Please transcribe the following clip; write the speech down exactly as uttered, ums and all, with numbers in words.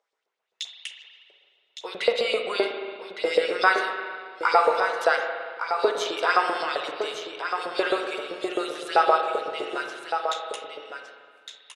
Ụdịdị igwe ụdịdị mmadụ ahụ nwata ahụ ji ahụ malite ji ahụ mmiri oge mmiri ozuzo agbaghị ndị mmadụ agbaghị ndị mmadụ